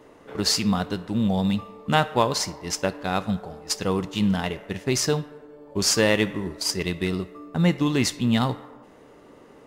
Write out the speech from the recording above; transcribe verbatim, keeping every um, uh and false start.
aproximada de um homem na qual se destacavam com extraordinária perfeição o cérebro, o cerebelo, a medula espinhal,